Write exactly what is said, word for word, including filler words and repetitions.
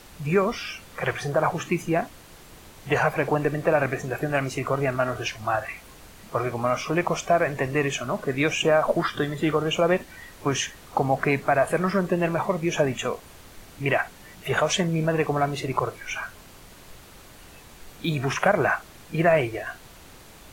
Dios, que representa la justicia, deja frecuentemente la representación de la misericordia en manos de su madre. Porque como nos suele costar entender eso, ¿no? Que Dios sea justo y misericordioso a la vez, pues como que para hacernoslo entender mejor, Dios ha dicho, mira, fijaos en mi madre como la misericordiosa. Y buscarla, ir a ella.